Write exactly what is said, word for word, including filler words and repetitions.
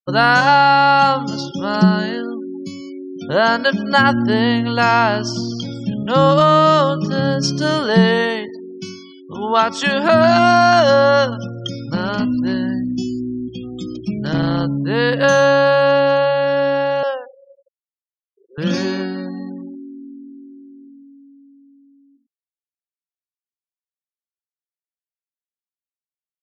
without a smile, and if nothing lasts, notice too late what you heard. Nothing, nothing.